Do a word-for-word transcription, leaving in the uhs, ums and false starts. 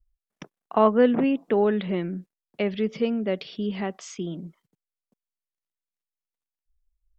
Ogilvy told him everything that he had seen.